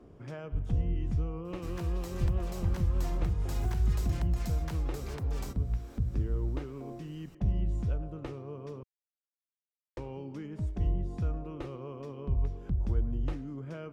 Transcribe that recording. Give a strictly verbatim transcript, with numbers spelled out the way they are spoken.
Have Jesus, peace and love. There will be peace and love. Always peace and love when you have